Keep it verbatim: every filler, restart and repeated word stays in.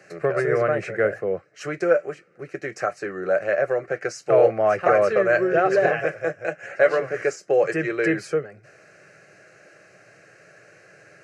It's probably the one you should go for. Should we do it? We, we could do tattoo roulette here. Everyone pick a sport. Oh my god! On it. Everyone pick a sport if dib, you lose. Dib swimming.